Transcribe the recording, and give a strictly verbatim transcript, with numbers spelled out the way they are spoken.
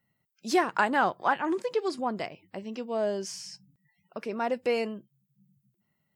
Yeah, I know. I don't think it was one day. I think it was... Okay, it might have been...